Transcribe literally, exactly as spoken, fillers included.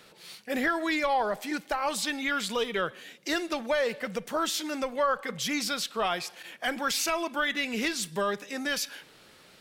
And here we are a few thousand years later in the wake of the person and the work of Jesus Christ, and we're celebrating his birth in this